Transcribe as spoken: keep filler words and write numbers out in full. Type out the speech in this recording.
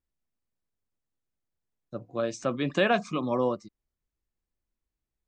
طب كويس. طب انت ايه رايك في الامارات؟